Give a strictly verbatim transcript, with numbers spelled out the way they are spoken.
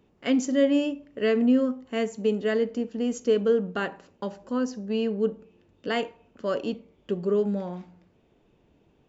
Ancillary revenue has been relatively stable, but of course we would like for it to grow more.